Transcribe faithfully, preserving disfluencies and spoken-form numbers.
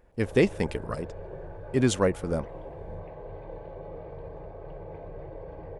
If they think it right, it is right for them.